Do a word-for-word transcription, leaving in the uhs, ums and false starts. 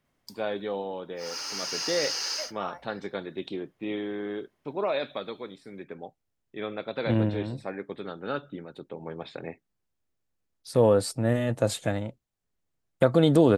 材料で済ませて、まあ短時間でできるっていうところはやっぱどこに住んでても、いろんな方がうやっぱ重視ん。されることなんだなって今ちょっと思いましたね。そうですね。確かに。逆にどう